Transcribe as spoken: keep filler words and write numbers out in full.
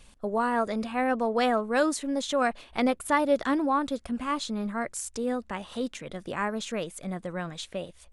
A wild and terrible wail rose from the shore and excited unwanted compassion in hearts steeled by hatred of the Irish race and of the Romish faith.